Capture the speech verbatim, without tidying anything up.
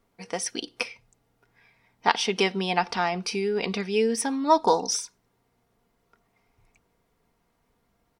this week. That should give me enough time to interview some locals.